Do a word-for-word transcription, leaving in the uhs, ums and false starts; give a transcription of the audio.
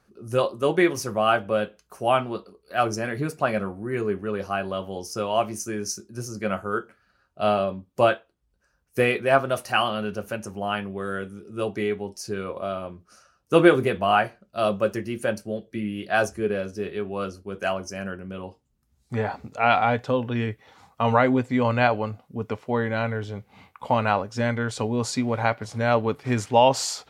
they'll they'll be able to survive. But Kwon Alexander, he was playing at a really really high level, so obviously this this is going to hurt. Um, but they they have enough talent on the defensive line where they'll be able to um, they'll be able to get by. Uh, but their defense won't be as good as it, it was with Alexander in the middle. Yeah, I, I totally, I'm right with you on that one with the 49ers and Kwon Alexander. So we'll see what happens now with his loss